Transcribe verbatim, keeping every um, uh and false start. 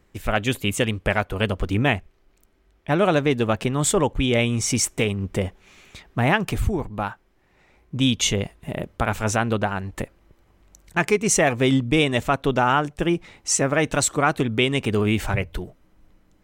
ti farà giustizia l'imperatore dopo di me. E allora la vedova, che non solo qui è insistente, ma è anche furba, dice, eh, parafrasando Dante: a che ti serve il bene fatto da altri se avrai trascurato il bene che dovevi fare tu?